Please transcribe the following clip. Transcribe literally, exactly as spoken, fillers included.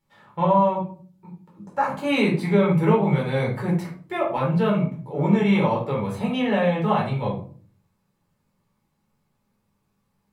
어 딱히 지금 들어보면은 그 특별 완전 오늘이 어떤 뭐 생일날도 아닌 거고